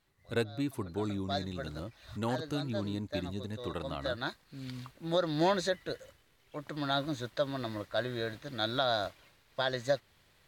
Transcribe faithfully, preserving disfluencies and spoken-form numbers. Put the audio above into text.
rugby football യൂണിയനിൽ നിന്ന് northern union പിരിഞ്ഞതിനെ തുടർന്നാണ് ഒരു മൂന്ന് സെറ്റ് ഒട്ടുമണാക്കും ശുദ്ധமாக നമ്മൾ കழுவி எடுத்து நல்லா பாலிஷாக